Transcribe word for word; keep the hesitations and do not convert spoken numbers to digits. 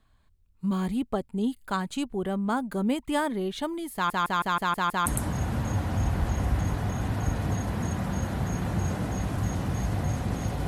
મારી પત્ની કાંચીપુરમમાં ગમે ત્યાં રેશમની સાડી